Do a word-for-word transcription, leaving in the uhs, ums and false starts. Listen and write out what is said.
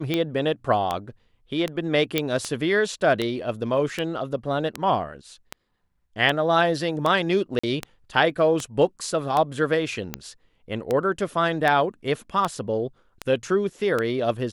he had been at Prague, he had been making a severe study of the motion of the planet Mars, analyzing minutely Tycho's books of observations in order to find out, if possible, the true theory of his